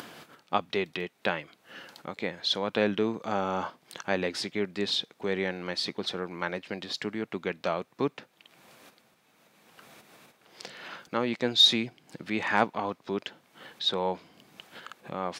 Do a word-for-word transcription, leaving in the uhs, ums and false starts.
update date time. Okay, so what I'll do, uh, I'll execute this query on my S Q L Server Management Studio to get the output. Now you can see we have output. So uh,